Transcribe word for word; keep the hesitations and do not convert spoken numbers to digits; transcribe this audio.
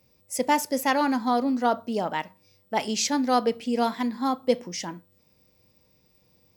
سپس پسران هارون را بیاور و ایشان را به پیراهنها بپوشان.